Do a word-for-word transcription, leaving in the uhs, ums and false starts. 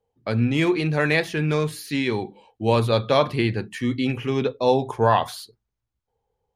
A new international seal was adopted to include all crafts.